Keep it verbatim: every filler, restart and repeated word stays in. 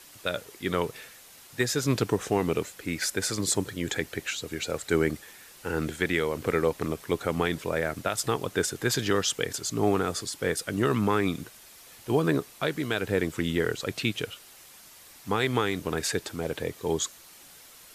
that, you know, this isn't a performative piece. This isn't something you take pictures of yourself doing and video and put it up and look, look how mindful I am. That's not what this is. This is your space. It's no one else's space. And your mind, the one thing, I've been meditating for years. I teach it. My mind, when I sit to meditate, goes